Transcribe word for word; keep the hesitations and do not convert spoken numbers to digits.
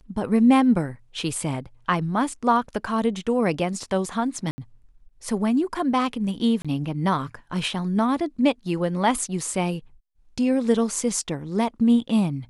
"But remember," she said, "I must lock the cottage door against those huntsmen. So when you come back in the evening and knock, I shall not admit you unless you say, 'Dear little sister, let me in.'"